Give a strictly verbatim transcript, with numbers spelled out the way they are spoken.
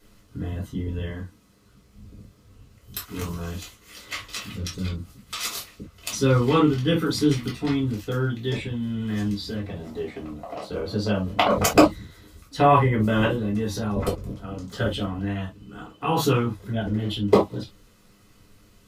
Matthew there. Real nice. But, um, so what are the differences between the third edition and the second edition? So since I'm talking about it, I guess I'll, I'll touch on that. Also, forgot to mention, let's